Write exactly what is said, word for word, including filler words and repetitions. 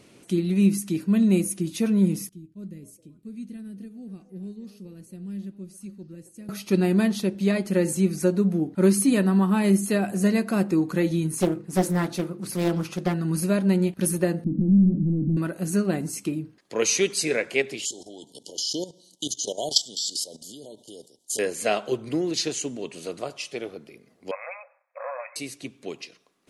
Львівський, Хмельницький, Чернігівський, Одеський. Повітряна тривога оголошувалася майже по всіх областях щонайменше п'ять разів за добу. Росія намагається залякати українців, зазначив у своєму щоденному зверненні президент Володимир Зеленський. Про що ці ракети сьогодні? Про що і вчорашні шістдесят дві ракети? Це за одну лише суботу, за двадцять чотири години. Вони проросійський почерк.